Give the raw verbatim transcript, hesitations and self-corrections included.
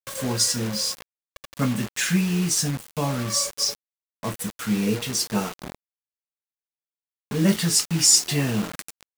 forces from the trees and forests of the Creator's garden. Let us be still